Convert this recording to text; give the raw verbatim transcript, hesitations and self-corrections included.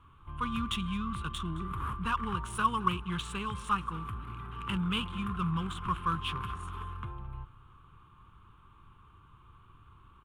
for you to use a tool that will accelerate your sales cycle and make you the most preferred choice.